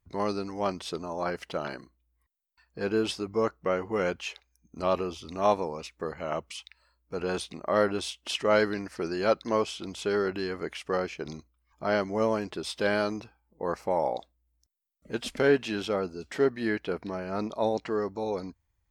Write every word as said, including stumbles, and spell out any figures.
more than once in a lifetime. It is the book by which, not as a novelist perhaps, but as an artist striving for the utmost sincerity of expression, I am willing to stand or fall. Its pages are the tribute of my unalterable and